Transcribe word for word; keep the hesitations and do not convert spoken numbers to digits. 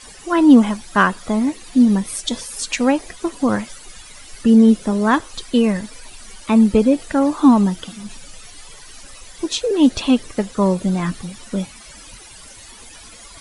When you have got there, you must just strike the horse beneath the left ear and bid it go home again. But you may take the golden apple with you.